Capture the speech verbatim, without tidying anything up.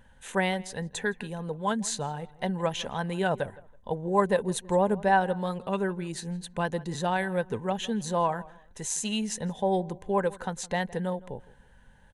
France and Turkey on the one side and Russia on the other, a war that was brought about, among other reasons, by the desire of the Russian Tsar to seize and hold the port of Constantinople.